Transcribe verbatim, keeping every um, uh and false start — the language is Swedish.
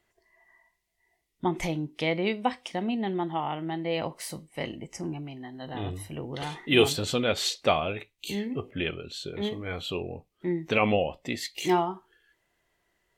man tänker. Det är ju vackra minnen man har, men det är också väldigt tunga minnen det där mm. att förlora. Just en sån där stark mm. upplevelse mm. som är så mm. dramatisk. Ja.